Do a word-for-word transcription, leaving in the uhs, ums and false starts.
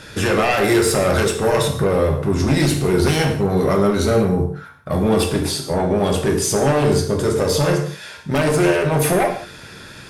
gerar aí essa resposta para o juiz, por exemplo, analisando algumas, peti algumas petições, contestações, mas é, não foi